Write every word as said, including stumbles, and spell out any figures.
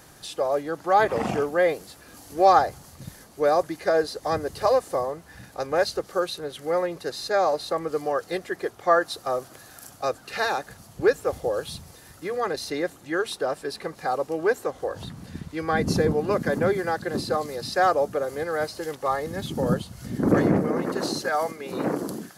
install your bridles, your reins. Why? Well, because on the telephone, unless the person is willing to sell some of the more intricate parts of, of tack with the horse, you want to see if your stuff is compatible with the horse. You might say, well, look, I know you're not going to sell me a saddle, but I'm interested in buying this horse. Are you willing to sell me